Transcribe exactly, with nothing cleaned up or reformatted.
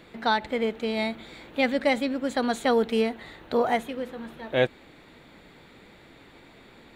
काट के देते हैं या फिर कैसी भी कोई समस्या होती है तो ऐसी कोई समस्या